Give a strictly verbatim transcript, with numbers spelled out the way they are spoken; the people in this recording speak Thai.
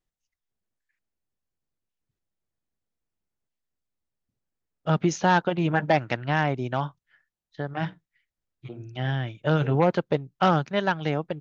เออพิซซ่าก็ดีมันแบ่งกันง่ายดีเนาะใช่ไหมกินง่ายเออหรือว่าจะเป็นเออเนี่ยลังเลว่าเป็น